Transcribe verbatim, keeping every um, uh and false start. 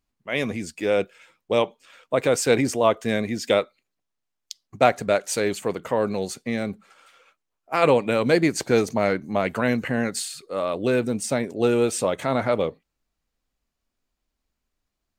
man, he's good. Well, like I said, he's locked in. He's got back-to-back saves for the Cardinals. And I don't know, maybe it's because my, my grandparents uh, lived in Saint Louis. So I kind of have a,